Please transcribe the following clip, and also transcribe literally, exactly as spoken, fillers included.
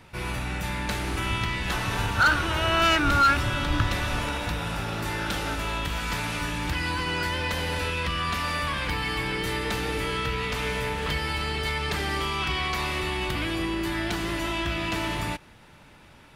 Oh, hey, Morrison.